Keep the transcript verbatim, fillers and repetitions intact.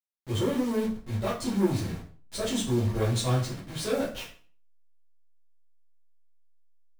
was ordinary inductive reasoning, such as we employ in scientific research.